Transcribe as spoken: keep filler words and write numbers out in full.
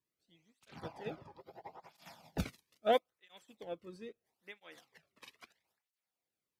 ici juste à côté. Hop, et ensuite on va poser les moyens.